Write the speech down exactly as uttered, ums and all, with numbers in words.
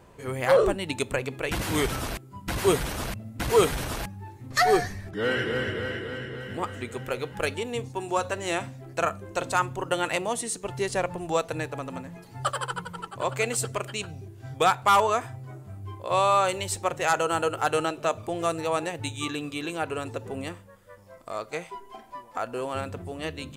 Wih, apa nih digeprek-geprek? Wih, wih, wih, wih. Mak, digeprek-geprek ini pembuatannya ya. Ter tercampur dengan emosi seperti cara pembuatannya teman-teman ya. Oke, ini seperti bakpao kah? Oh, ini seperti adonan adonan tepung kawan-kawan ya, digiling-giling adonan tepungnya. Oke. Adonan tepungnya digiling